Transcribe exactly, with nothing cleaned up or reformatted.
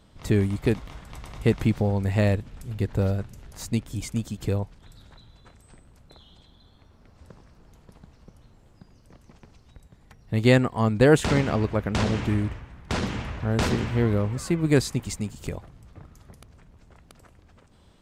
too. You could hit people in the head and get the sneaky, sneaky kill. And again, on their screen, I look like another dude. Alright, so here we go. Let's see if we get a sneaky, sneaky kill.